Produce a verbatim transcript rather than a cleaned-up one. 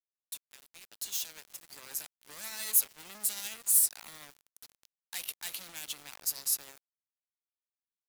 You'll be able to show it through your, your eyes, a woman's eyes. Um, I, I can imagine that was also